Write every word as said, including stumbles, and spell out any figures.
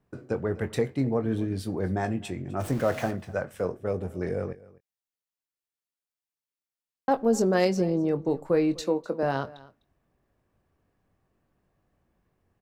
that we're protecting, what it is that we're managing. And I think I came to that relatively early. That was amazing in your book, where you talk about